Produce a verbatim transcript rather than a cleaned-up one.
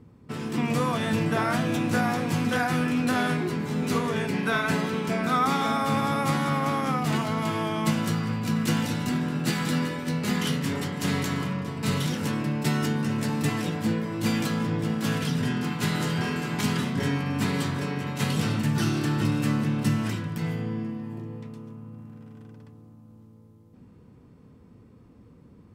Going down, down, down, down, going down.